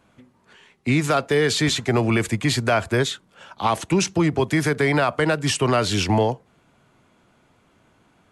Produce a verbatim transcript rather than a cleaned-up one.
Είδατε εσείς οι κοινοβουλευτικοί συντάκτες αυτούς που υποτίθεται είναι απέναντι στον ναζισμό